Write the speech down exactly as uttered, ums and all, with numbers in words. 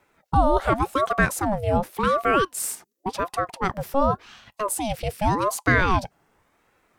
Or have a think about some of your favourites, which I've talked about before, and see if you feel inspired.